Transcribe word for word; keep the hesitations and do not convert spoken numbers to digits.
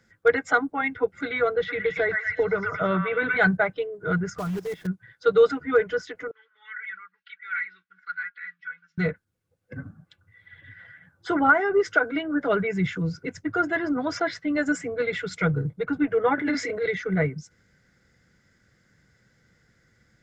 But at some point, hopefully on the She Decides forum, uh, we will be unpacking uh, this conversation. So those of you interested to know more, you know, do keep your eyes open for that and join us there. So why are we struggling with all these issues? It's because there is no such thing as a single issue struggle, because we do not live single issue lives.